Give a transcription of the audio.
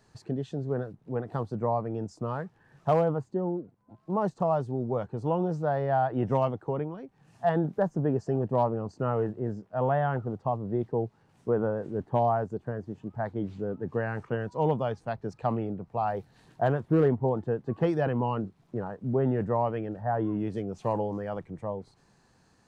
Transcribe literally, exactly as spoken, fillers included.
conditions when it, when it comes to driving in snow. However, still, most tyres will work as long as they uh, you drive accordingly. And that's the biggest thing with driving on snow is, is allowing for the type of vehicle, whether the tyres, the transmission package, the, the ground clearance, all of those factors coming into play. And it's really important to, to keep that in mind, you know, when you're driving and how you're using the throttle and the other controls.